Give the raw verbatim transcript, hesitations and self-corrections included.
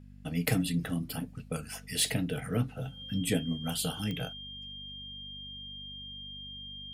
and he comes in contact with both Iskandar Harappa and General Rasa Hyder.